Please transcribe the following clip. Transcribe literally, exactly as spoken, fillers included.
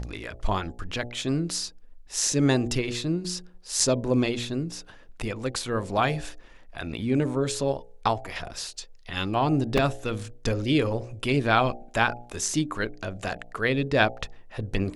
directly upon projections, cementations, sublimations, the elixir of life, and the universal alkahest, and on the death of Delille gave out that the secret of that great adept had been